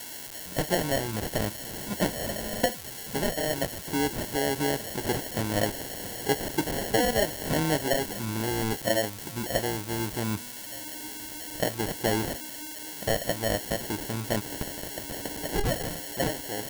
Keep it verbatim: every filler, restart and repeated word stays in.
أتمنى أنا أكيد حاجة تتحمل أتمنى لك أني الأرزيزم أبسي أنا أساسا